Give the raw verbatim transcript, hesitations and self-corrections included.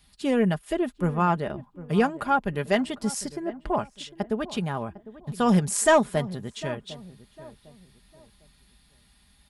Here, in a fit of bravado, a young carpenter ventured to sit in the porch at the witching hour, and saw himself enter the church.